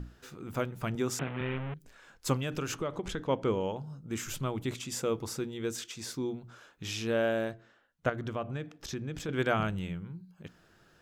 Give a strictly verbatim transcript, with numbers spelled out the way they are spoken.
Fandil jsem jim. Co mě trošku jako překvapilo, když už jsme u těch čísel, poslední věc k číslům, že tak dva dny, tři dny před vydáním